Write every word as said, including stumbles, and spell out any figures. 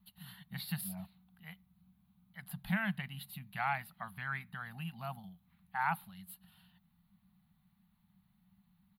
It's just, yeah. it, it's apparent that these two guys are very, they're elite level athletes.